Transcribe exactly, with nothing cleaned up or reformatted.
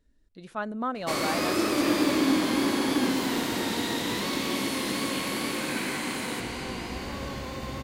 Did you find the money all right?